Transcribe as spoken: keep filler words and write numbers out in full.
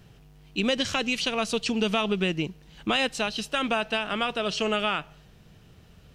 עם עד אחד אי אפשר לעשות שום דבר בבית דין. מה יצא? שסתם באת, אמרת לשון הרע